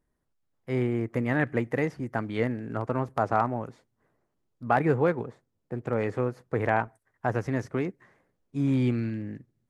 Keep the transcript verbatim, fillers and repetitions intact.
eh, tenían el Play tres y también nosotros nos pasábamos varios juegos. Dentro de esos, pues era Assassin's Creed. Y, mm,